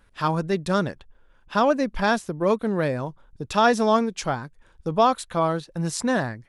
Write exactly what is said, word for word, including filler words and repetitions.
How had they done it? How had they passed the broken rail, the ties along the track, the boxcars, and the snag?